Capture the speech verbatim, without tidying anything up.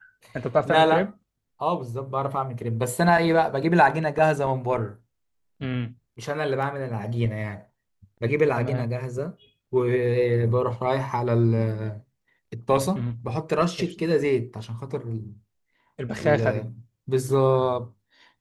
انت بتعرف لا تعمل لا. كريب؟ اه بالظبط، بعرف اعمل كريب، بس انا ايه بقى، بجيب العجينه جاهزه من بره. امم. مش انا اللي بعمل العجينه يعني. بجيب العجينه تمام. جاهزه، وبروح رايح على ال- الطاسه، امم. بحط رشه كده زيت عشان خاطر ال... البخاخه دي. ال... بالظبط.